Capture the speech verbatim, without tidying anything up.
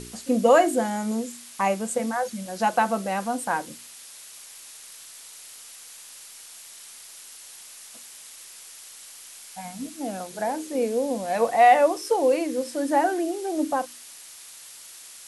Acho que em dois anos, aí você imagina, já estava bem avançado. É, é o Brasil, é, o- é o SUS, o SUS é lindo no papel.